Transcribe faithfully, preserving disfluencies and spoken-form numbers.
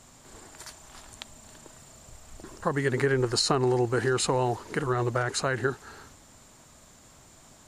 Probably going to get into the sun a little bit here, so I'll get around the back side here.